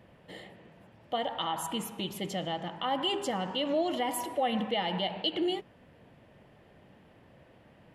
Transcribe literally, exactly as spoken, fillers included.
पर आवर्स की स्पीड से चल रहा था। आगे जाके वो रेस्ट पॉइंट पे आ गया। It mean